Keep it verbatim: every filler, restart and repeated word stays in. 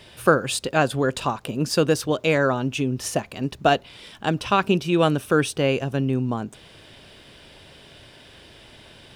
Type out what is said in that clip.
first as we're talking, so this will air on June second, but I'm talking to you on the first day of a new month.